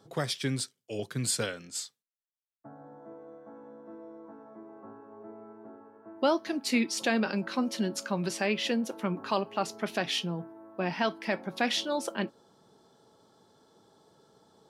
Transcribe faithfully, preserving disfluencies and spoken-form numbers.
questions or concerns. Welcome to Stoma and Continence Conversations from Coloplast Professional, where healthcare professionals and